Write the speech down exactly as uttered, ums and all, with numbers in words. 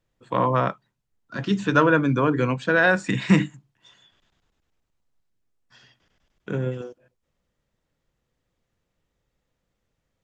فهو اكيد في دولة من دول جنوب شرق اسيا. آه،